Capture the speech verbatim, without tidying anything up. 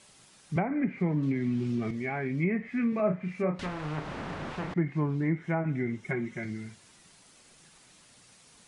Ben mi sorumluyum bundan? Yani niye sizin bazı suratlarınıza çekmek zorundayım falan diyorum kendi kendime.